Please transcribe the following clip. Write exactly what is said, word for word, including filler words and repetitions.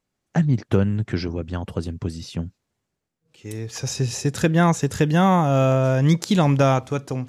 Hamilton, que je vois bien en troisième position. Ok, ça c'est, c'est très bien, c'est très bien. Euh, Niki Lambda, toi ton,